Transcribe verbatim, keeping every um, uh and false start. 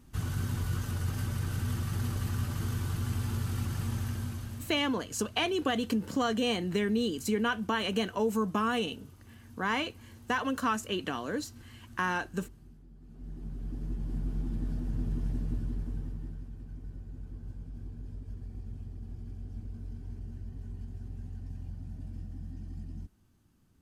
Family, so anybody can plug in their needs. So you're not buying, again, overbuying, right? That one costs eight dollars. Uh, the